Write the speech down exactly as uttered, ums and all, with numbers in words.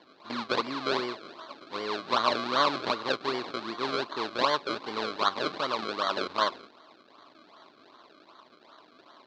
بی دلیل جهانیان حضرت سیده کبرا سلطنه زهرا سلام الله علیها